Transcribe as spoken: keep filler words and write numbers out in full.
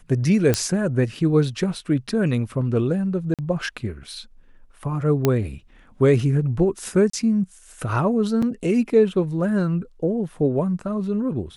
The dealer said that he was just returning from the land of the Bashkirs, far away, where he had bought thirteen thousand acres of land, all for one thousand rubles.